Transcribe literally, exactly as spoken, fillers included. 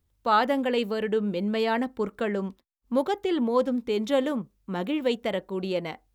பாதங்களை வருடும் மென்மையான புற்களும் முகத்தில் மோதும் தென்றலும் மகிழ்வைத் தரக்கூடியன.